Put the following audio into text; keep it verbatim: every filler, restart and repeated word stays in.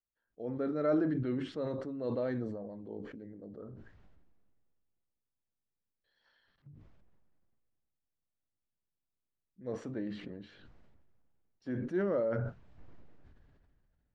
Onların herhalde bir dövüş sanatının adı aynı zamanda o filmin adı. Nasıl değişmiş? Ciddi mi?